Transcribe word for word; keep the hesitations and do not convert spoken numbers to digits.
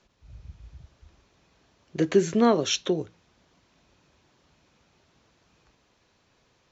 да ты знала что